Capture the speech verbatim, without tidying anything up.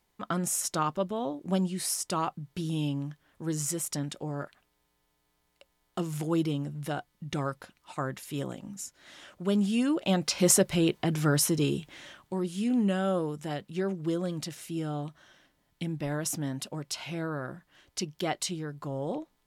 unstoppable when you stop being resistant or avoiding the dark, hard feelings. When you anticipate adversity, or you know that you're willing to feel embarrassment or terror to get to your goal,